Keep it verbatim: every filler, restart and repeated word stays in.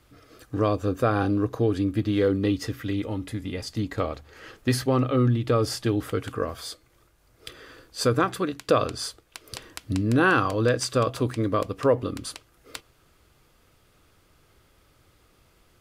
rather than recording video natively onto the S D card. This one only does still photographs. So that's what it does. Now let's start talking about the problems.